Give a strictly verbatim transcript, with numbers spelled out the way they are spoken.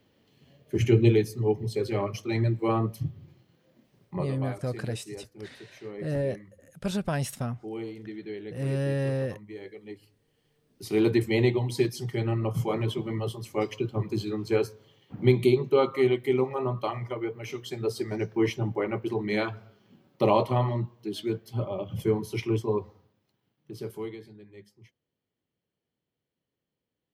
verstehe, die letzten Wochen sehr, sehr anstrengend waren. Nie wiem, jak to określić. E, proszę Państwa, e, relativ wenig umsetzen können nach vorne, so wie wir es uns vorgestellt haben. Das ist uns erst mit dem Gegentor gelungen und dann, glaube ich, hat man schon gesehen, dass sich meine Burschen am Ball ein bisschen mehr traut haben und das wird äh, für uns der Schlüssel des Erfolges in den nächsten Spielen.